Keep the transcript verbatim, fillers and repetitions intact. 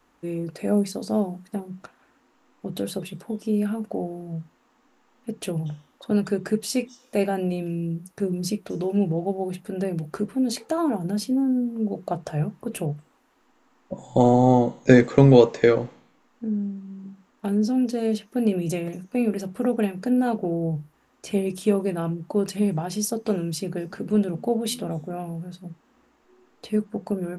되어 있어서 그냥 어쩔 수 없이 포기하고 했죠. 저는 그 급식 대가님 그 음식도 너무 먹어보고 싶은데 뭐 그분은 식당을 안 하시는 것 같아요. 그쵸? 어, 네, 그런 것 같아요. 음, 안성재 셰프님이 이제 흑백요리사 프로그램 끝나고 제일 기억에 남고 제일 맛있었던 음식을 그분으로 꼽으시더라고요. 그래서 제육볶음